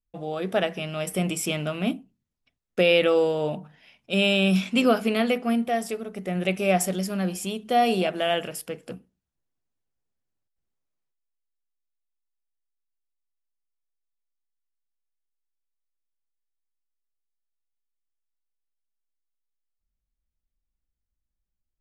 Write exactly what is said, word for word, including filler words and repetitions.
voy para que no estén diciéndome, pero eh, digo, a final de cuentas, yo creo que tendré que hacerles una visita y hablar al respecto.